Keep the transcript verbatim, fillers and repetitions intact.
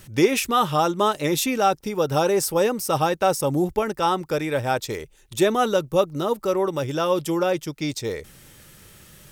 દેશમાં હાલમાં એંશી લાખથી વધારે સ્વયં સહાયતા સમૂહ પણ કામ કરી રહ્યા છે, જેમાં લગભગ નવ કરોડ મહિલાઓ જોડાઈ ચૂકી છે.